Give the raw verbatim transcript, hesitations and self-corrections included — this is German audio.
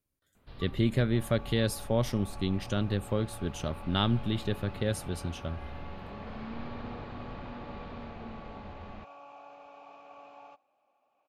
Der Pkw-Verkehr ist Forschungsgegenstand der Volkswirtschaft, namentlich der Verkehrswissenschaft.